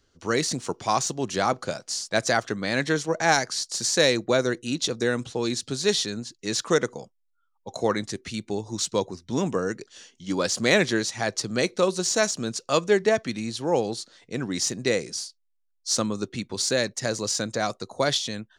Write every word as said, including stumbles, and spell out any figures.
bracing for possible job cuts. That's after managers were asked to say whether each of their employees' positions is critical. According to people who spoke with Bloomberg, U S managers had to make those assessments of their deputies' roles in recent days. Some of the people said Tesla sent out the question